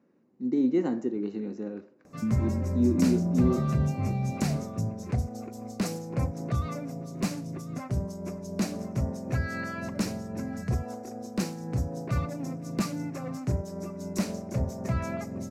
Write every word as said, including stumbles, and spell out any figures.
They just answer the question yourself. You, you, you, you.